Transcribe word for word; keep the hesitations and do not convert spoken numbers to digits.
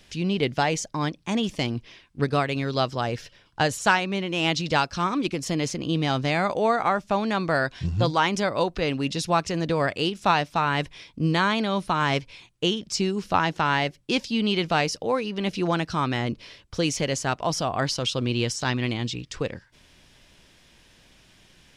If you need advice on anything regarding your love life, uh, Simon and Angie dot com. You can send us an email there or our phone number. Mm-hmm. The lines are open. We just walked in the door, eight five five, nine oh five, eight two five five. If you need advice or even if you want to comment, please hit us up. Also, our social media, Simon and Angie, Twitter.